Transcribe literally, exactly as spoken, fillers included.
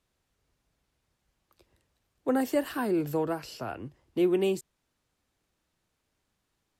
Wnaeth yr haul ddod allan, neu wnes